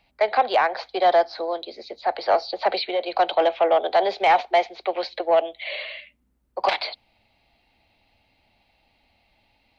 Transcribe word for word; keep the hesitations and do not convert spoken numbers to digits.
dann kommt die Angst wieder dazu und dieses, jetzt habe ich aus, jetzt habe ich wieder die Kontrolle verloren. Und dann ist mir erst meistens bewusst geworden, oh Gott,